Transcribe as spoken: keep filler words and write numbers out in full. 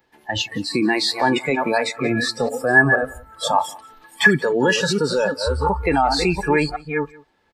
As you can see, nice sponge cake. The ice cream is still firm but soft. Two delicious desserts cooked in our C three